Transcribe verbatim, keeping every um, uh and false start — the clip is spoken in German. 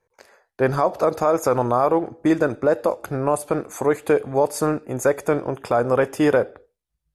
Den Hauptanteil seiner Nahrung bilden Blätter, Knospen, Früchte, Wurzeln, Insekten und kleinere Tiere.